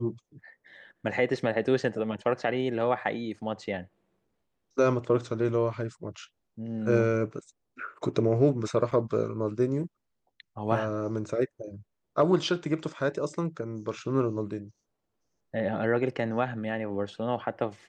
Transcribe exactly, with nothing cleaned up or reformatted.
ما لحقتش ما لحقتوش انت ما اتفرجتش عليه اللي هو حقيقي في ماتش يعني. لا ما اتفرجتش عليه اللي هو حي في ماتش. امم. آه بس كنت موهوب بصراحة برونالدينيو. هو وهم. فمن ساعتها يعني أول شيرت جبته في حياتي أصلا كان برشلونة رونالدينيو. الراجل كان وهم يعني في برشلونة، وحتى في